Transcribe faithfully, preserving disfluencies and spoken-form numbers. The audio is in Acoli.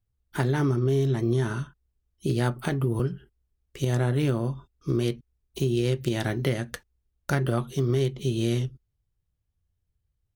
alama me lanya, yap adwol, pyeraryo med iye pyeradek, ka dok imed iye